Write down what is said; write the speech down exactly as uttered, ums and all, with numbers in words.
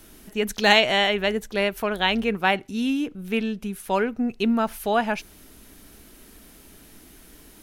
Jetzt gleich, äh, ich werde jetzt gleich voll reingehen, weil ich will die Folgen immer vorher